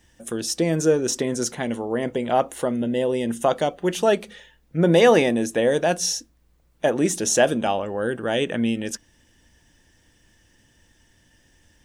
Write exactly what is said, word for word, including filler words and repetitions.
For Stanza, the stanza's kind of ramping up from Mammalian fuck up, which, like, Mammalian is there. That's at least a seven dollar word, right? I mean, it's